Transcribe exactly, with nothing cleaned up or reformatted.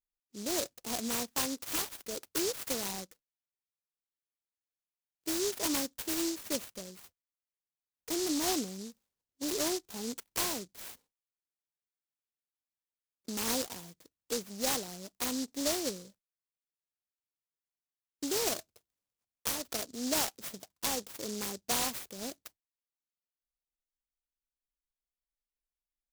Look at my fantastic Easter egg. These are my twin sisters. In the morning, we all paint eggs. My egg is yellow and blue. Look, I've got lots of eggs in my basket.